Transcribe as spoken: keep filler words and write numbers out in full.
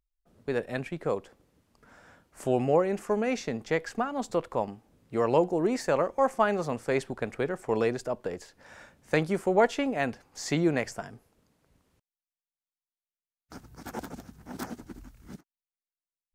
with an entry code. For more information, check Smanos dot com, your local reseller, or find us on Facebook and Twitter for latest updates. Thank you for watching and see you next time.